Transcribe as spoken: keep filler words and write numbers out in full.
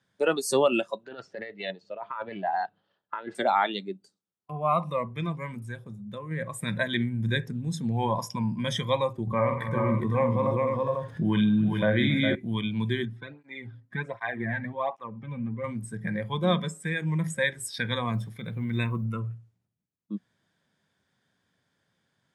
بيراميدز هو اللي خضنا السنه دي يعني الصراحه عامل عامل فرقه عاليه جدا. هو عدل ربنا بيراميدز ياخد الدوري. اصلا الاهلي من بدايه الموسم وهو اصلا ماشي غلط، وقرارات كتير من الاداره غلط غلط والفريق والمدير الفني كذا حاجه. يعني هو عدل ربنا ان بيراميدز كان ياخدها، بس هي المنافسه هي لسه شغاله، وهنشوف في الاخر مين اللي هياخد الدوري.